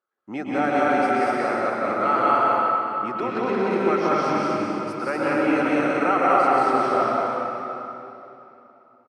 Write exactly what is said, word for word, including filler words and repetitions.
Медали блестят ордена, идут люди по жизни, в стране мира, право служат.